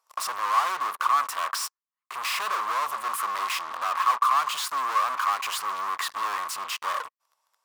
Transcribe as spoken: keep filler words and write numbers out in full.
as a variety of contexts can shed a wealth of information about how consciously or unconsciously you experience each day.